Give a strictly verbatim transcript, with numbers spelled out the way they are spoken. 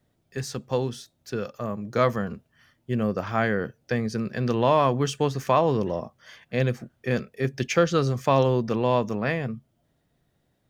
is supposed to um, govern, you know, the higher things. And in the law, we're supposed to follow the law. And if and if the church doesn't follow the law of the land,